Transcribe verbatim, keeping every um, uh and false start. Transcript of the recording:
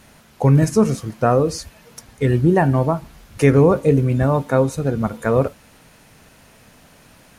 Con estos resultados, el Vila Nova quedó eliminado a causa del marcador.